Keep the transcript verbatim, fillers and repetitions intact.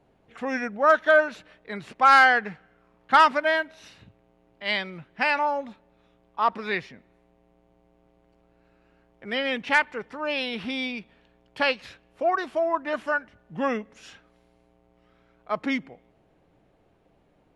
Recruited workers, inspired confidence, and handled opposition. And then in chapter three, he takes forty-four different groups of people